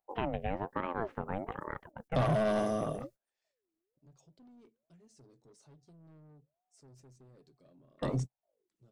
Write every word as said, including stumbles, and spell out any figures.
なんで連続ライバーした方がいいんだろうなとかって。ああ。なんか本当にあれですよね、こう最近のそういう生成 エーアイ とか、まあ、なんか